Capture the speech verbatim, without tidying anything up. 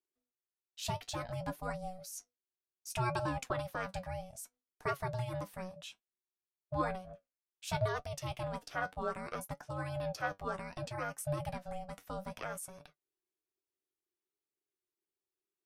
Shake gently before use. Store below twenty-five degrees, preferably in the fridge. Warning: should not be taken with tap water as the chlorine in tap water interacts negatively with fulvic acid.